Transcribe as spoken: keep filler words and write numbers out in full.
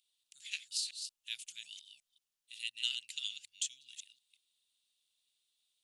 Perhaps, after all, it had not come too late.